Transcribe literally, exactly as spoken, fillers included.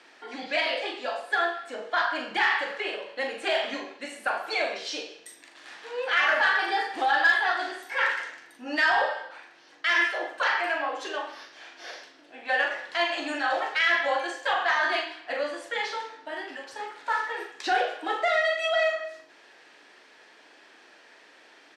You better take your son to fucking Doctor Phil. Let me tell you, this is some serious shit. I fucking just burn myself with this cock. No, I'm so fucking emotional. You know, and you know, I bought the stuff the other day. It was a special, but it looks like fucking joint maternity wear.